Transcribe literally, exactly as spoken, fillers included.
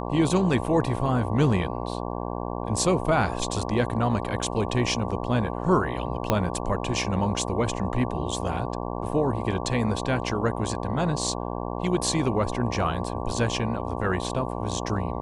He is only forty-five millions. And so fast does the economic exploitation of the planet hurry on the planet's partition amongst the Western peoples that, before he could attain the stature requisite to menace, he would see the Western giants in possession of the very stuff of his dreams.